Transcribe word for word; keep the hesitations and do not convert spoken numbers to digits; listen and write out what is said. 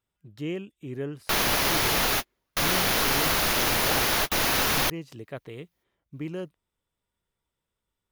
ᱜᱮᱞ ᱤᱨᱟᱹᱞ ᱥᱟᱭ ᱤᱝᱨᱮᱡ ᱞᱮᱠᱟᱛᱮ ᱵᱤᱞᱟᱹᱫ